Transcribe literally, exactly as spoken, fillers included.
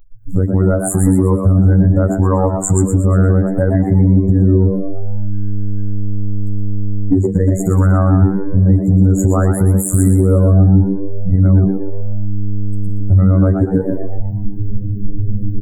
It's like where that free will comes in, and that's where all choices are. Like everything you do is based around making this life of free will, and, you know, I don't know, like, it,